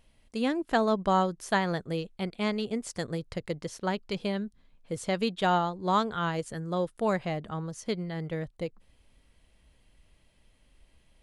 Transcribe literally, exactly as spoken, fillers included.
The young fellow bowed silently, and Annie instantly took a dislike to him, his heavy jaw, long eyes, and low forehead almost hidden under a thick